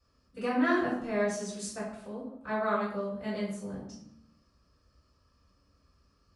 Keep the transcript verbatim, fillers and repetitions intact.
The gamin of Paris is respectful, ironical, and insolent.